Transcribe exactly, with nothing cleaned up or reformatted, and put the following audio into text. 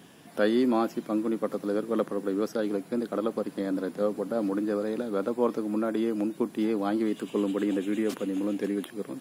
தை மாசி பங்குனி பட்டத்தில் எதிர்கொள்ளப்படக்கூடிய விவசாயிகளுக்கு இந்த கடலை பறிக்கை இயந்திரம் தேவைப்பட்டால் முடிஞ்ச வரையில் விதை போகிறதுக்கு முன்னாடியே முன்கூட்டியே வாங்கி வைத்துக் கொள்ளும்படி இந்த வீடியோ பதிவு மூலம் தெரிவிச்சுக்கிறோம்.